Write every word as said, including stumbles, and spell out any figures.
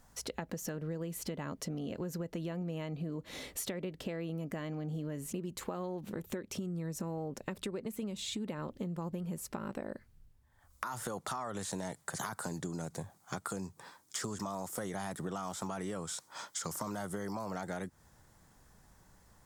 episode really stood out to me. It was with a young man who started carrying a gun when he was maybe twelve or thirteen years old after witnessing a shootout involving his father. I felt powerless in that because I couldn't do nothing. I couldn't choose my own fate. I had to rely on somebody else. So from that very moment, I got to...